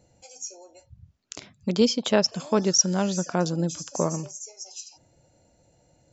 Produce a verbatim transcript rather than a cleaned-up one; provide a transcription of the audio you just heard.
где сейчас находится наш заказанный попкорн